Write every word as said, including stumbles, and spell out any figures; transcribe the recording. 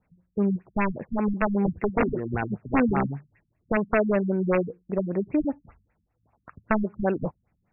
samma dag man ska bli som följer under graviditet, födsel och